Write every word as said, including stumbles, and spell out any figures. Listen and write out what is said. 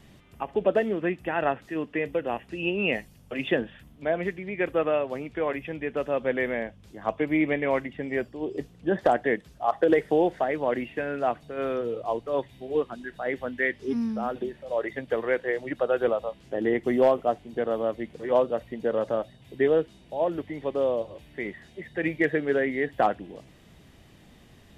आपको पता नहीं होता कि क्या रास्ते होते हैं, बट रास्ते यही हैं, ऑडिशंस। मैं हमेशा टीवी करता था, वहीं पे ऑडिशन देता था पहले मैं, यहाँ पे भी मैंने ऑडिशन दिया, तो it just started after like four five audition, after out of four hundred five hundred एक साल डेढ़ साल ऑडिशन चल रहे थे। मुझे पता चला था पहले कोई और कास्टिंग कर रहा था, फिर कोई और कास्टिंग कर रहा था, दे were all looking for the face. इस तरीके से मेरा ये स्टार्ट हुआ।